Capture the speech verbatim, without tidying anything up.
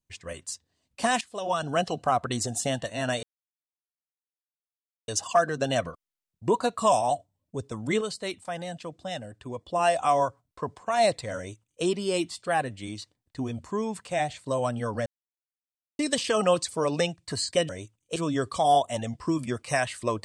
rates. Cash flow on rental properties in Santa Ana is harder than ever. Book a call with the Real Estate Financial Planner to apply our proprietary eighty-eight strategies to improve cash flow on your rent. See the show notes for a link to schedule your call and improve your cash flow.